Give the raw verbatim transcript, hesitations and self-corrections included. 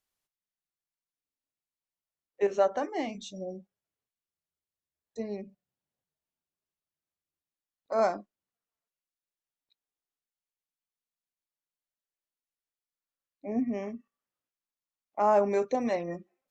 Exatamente, né? Sim. Ah, uhum. Ah, o meu também, né?